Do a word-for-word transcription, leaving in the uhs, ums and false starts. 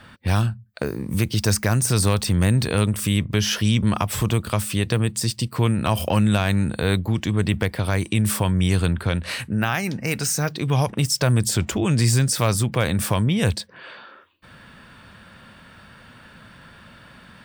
ja, wirklich das ganze Sortiment irgendwie beschrieben, abfotografiert, damit sich die Kunden auch online äh, gut über die Bäckerei informieren können. Nein, ey, das hat überhaupt nichts damit zu tun. Sie sind zwar super informiert,